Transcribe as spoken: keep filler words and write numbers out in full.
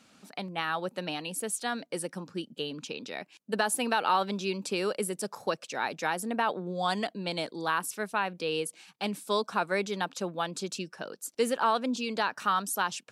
and now with the Mani system is a complete game changer. The best thing about Olive and June too is it's a quick dry. Dries in about one minute, lasts for five days, and full coverage in up to one to two coats. Visit olive and june dot com slash